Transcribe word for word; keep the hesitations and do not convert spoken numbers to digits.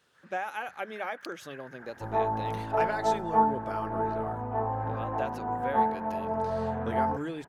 That I, I mean, I personally don't think that's a bad thing. I've actually learned what boundaries are. Well, that's a very good thing. Like, I'm really